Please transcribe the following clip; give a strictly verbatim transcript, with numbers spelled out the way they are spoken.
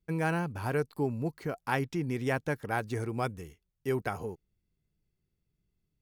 तेलङ्गाना भारतको मुख्य आइटी निर्यातक राज्यहरूमध्ये एउटा हो।